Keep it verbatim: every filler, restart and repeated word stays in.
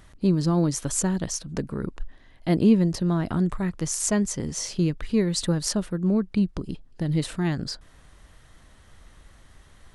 He was always the saddest of the group, and even to my unpracticed senses he appears to have suffered more deeply than his friends.